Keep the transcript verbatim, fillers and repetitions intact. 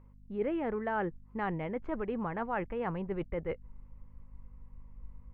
இறை அருளால் நான் நினைச்சபடி மண வாழ்க்கை அமைந்துவிட்டது.